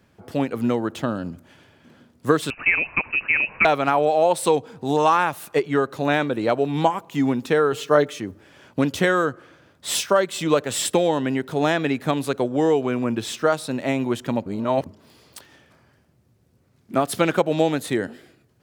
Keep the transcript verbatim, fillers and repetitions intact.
point of no return. Verses seven, I will also laugh at your calamity. I will mock you when terror strikes you. When terror strikes you like a storm and your calamity comes like a whirlwind, when distress and anguish come up. You know, now let's spend a couple moments here.